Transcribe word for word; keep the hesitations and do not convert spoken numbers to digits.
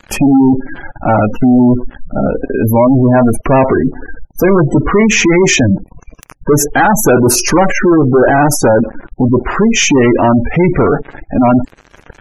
to uh, to uh, as long as you have this property. Same with depreciation. This asset, the structure of the asset, will depreciate on paper and on